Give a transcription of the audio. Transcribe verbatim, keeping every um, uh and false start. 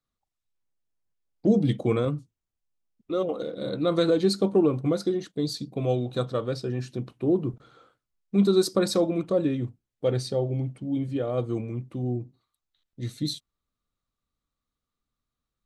público, né? Não, é, é, na verdade, esse que é o problema. Por mais que a gente pense como algo que atravessa a gente o tempo todo, muitas vezes parece algo muito alheio, parece algo muito inviável, muito difícil.